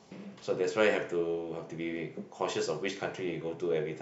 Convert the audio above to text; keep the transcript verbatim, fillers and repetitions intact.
so that's why have to have to be cautious of which country you go to every time